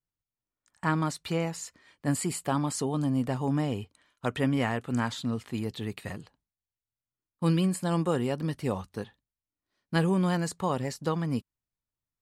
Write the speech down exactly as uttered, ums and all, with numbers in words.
Ammas pjäs, Den sista amazonen i Dahomey, har premiär på National Theatre ikväll. Hon minns när hon började med teater. När hon och hennes parhäst Dominic